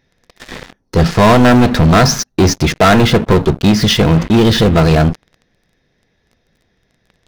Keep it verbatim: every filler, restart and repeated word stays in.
Der Vorname Tomás ist die spanische, portugiesische und irische Variante